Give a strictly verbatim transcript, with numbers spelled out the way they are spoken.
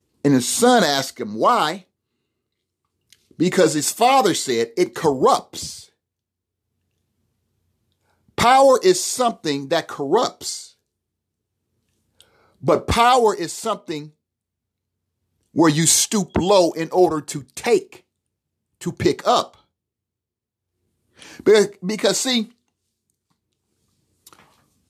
And his son asked him why. Because his father said it corrupts. Power is something that corrupts. But power is something where you stoop low in order to take, to pick up. Because, see,